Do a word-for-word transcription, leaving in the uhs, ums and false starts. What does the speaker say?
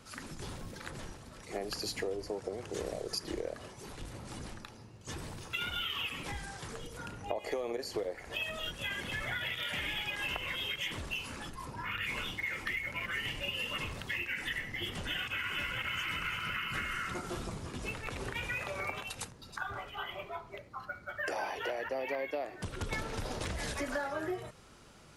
Can I just destroy this whole thing? Yeah, let's do that. I'll kill him this way. Die, die, die, die, die. Did that one do?